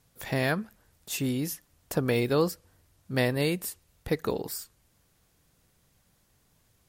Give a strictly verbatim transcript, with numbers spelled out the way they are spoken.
of ham, cheese, tomatoes, mayonnaise, pickles.